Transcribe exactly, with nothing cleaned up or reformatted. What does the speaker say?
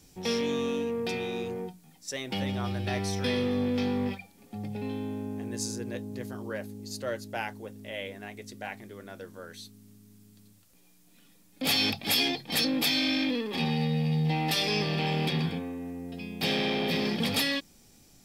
G, D. Same thing on the next string. And this is a different riff. It starts back with A, and that gets you back into another verse.